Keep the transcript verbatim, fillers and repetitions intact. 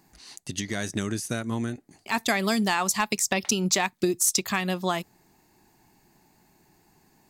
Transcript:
Did you guys notice that moment? After I learned that, I was half expecting jackboots to kind of like